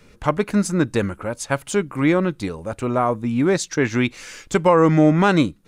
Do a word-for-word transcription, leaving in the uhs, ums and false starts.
Republicans and the Democrats have to agree on a deal that will allow the U S Treasury to borrow more money.